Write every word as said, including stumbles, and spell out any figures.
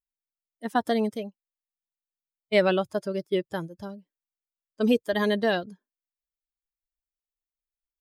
Jag fattar ingenting. Eva-Lotta tog ett djupt andetag. De hittade henne död.